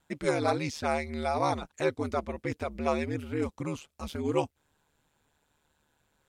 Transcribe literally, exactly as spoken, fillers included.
municipio de La Lisa, en La Habana, el cuentapropiста Vladimir Ríos Cruz aseguró: